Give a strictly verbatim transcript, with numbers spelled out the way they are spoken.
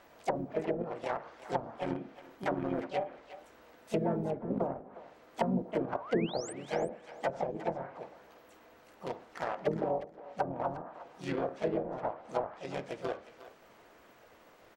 trong thế giới Hồi giáo là một em năm mươi người chết. Thì lần này cũng vậy, trong một trường hợp tương tự như thế đã xảy ra là cuộc cuộc cả đông đô đông đóng giữa thế giới Ả Rập và thế giới Tây phương.